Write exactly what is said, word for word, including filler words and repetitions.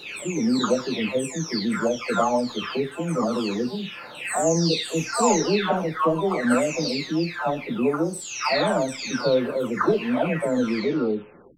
Do you need representation to redress the balance with Christians and other religions? And if so, is that a struggle American atheists have to deal with? I ask because as a Briton, I'm a fan of your videos.